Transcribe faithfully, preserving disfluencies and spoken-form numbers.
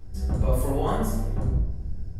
But for once,